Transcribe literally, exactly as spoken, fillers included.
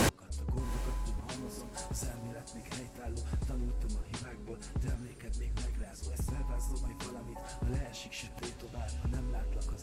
dolgokat, a gondokat nem halmazom, az elmélet még helytálló, tanultam a hibákból, de emléked még megrázó. Ezt felvázolom, hogy valamit, ha leesik sötét tovább, ha nem látlak az